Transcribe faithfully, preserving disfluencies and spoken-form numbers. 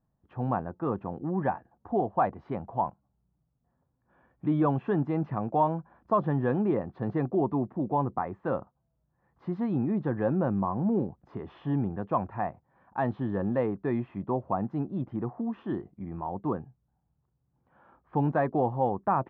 充满了各种污染、破坏的现况。利用瞬间强光，造成人脸呈现过度曝光的白色，其实隐喻着人们盲目且失明的状态，暗示人类对于许多环境议题的忽视与矛盾。风灾过后，大批